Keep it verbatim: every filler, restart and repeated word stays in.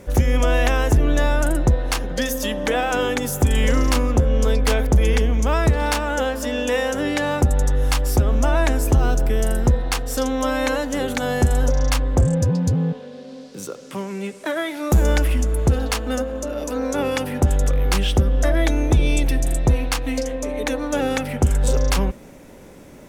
Ты моя земля, без тебя не стою на ногах. Ты моя вселенная, самая сладкая, самая нежная. Запомни, I love you, love, love, love, love you. Пойми, что I need it, need, need, need to love you. Запомни.